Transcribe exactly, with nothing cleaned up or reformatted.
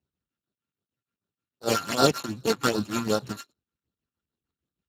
Uh, I actually did that dream after